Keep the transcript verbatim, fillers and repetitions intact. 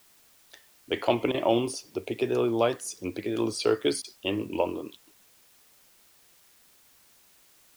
The company owns the Piccadilly Lights in Piccadilly Circus in London.